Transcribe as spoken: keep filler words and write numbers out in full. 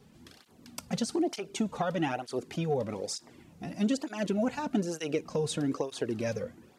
I just want to take two carbon atoms with p orbitals, and, and just imagine what happens as they get closer and closer together.